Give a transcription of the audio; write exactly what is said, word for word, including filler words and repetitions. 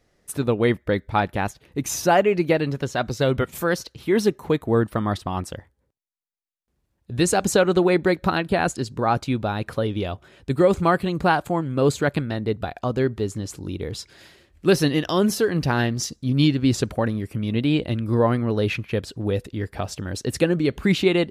To the Wave Break Podcast. Excited to get into this episode, but first, here's a quick word from our sponsor. This episode of the Wave Break Podcast is brought to you by Klaviyo, the growth marketing platform most recommended by other business leaders. Listen, in uncertain times, you need to be supporting your community and growing relationships with your customers. It's going to be appreciated